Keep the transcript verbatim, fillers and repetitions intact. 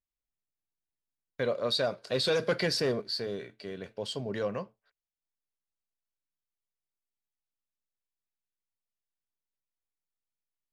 Pero, o sea, eso es después que, se, se- que el esposo murió, ¿no?